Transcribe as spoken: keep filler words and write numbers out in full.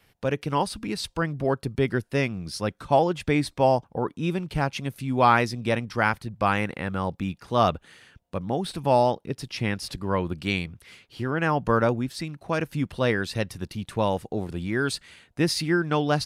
but it can also be a springboard to bigger things like college baseball or even catching a few eyes and getting drafted by an M L B club. But most of all, it's a chance to grow the game. Here in Alberta, we've seen quite a few players head to the T twelve over the years. This year, no less